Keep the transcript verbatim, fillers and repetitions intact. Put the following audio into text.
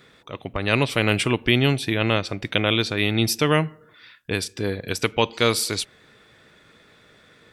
acompañarnos. Financial Opinion, sigan a Santi Canales ahí en Instagram. Este, este podcast es